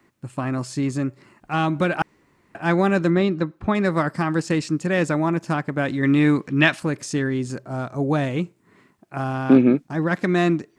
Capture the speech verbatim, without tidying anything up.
the final season. Um, but I, I wanted the main, the point of our conversation today is I want to talk about your new Netflix series, uh, Away. Uh, mm-hmm. I recommend